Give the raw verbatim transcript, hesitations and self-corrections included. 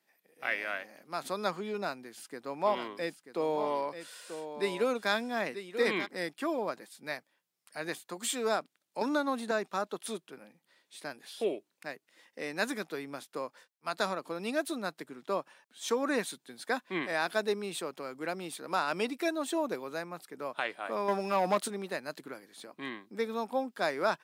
はいはい、えー、まあそんな冬なんですけども、うん、えっと、えっと、でいろいろ考えて、えー、今日はですねあれです、特集は女の時代パートツーというのにしたんです。はい、えー、なぜかと言いますと、またほらこのにがつになってくると賞レースっていうんですか、うん、えー、アカデミー賞とかグラミー賞、まあアメリカの賞でございますけど、はいはい、お祭りみたいになってくるわけですよ。うん、でその今回は